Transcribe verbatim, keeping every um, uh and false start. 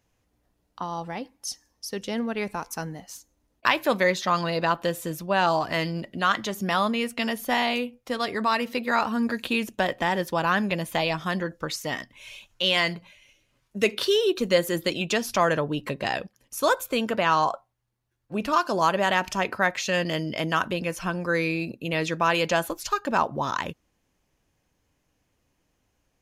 All right. So Jen, what are your thoughts on this? I feel very strongly about this as well. And not just Melanie is going to say to let your body figure out hunger cues, but that is what I'm going to say one hundred percent. And the key to this is that you just started a week ago. So let's think about, we talk a lot about appetite correction and, and not being as hungry, you know, as your body adjusts. Let's talk about why.